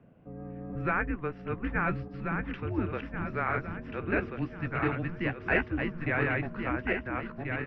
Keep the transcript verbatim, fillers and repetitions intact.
Sage, was du hast, sage, was du sagst. Das wusste wiederum der Altdemokrat.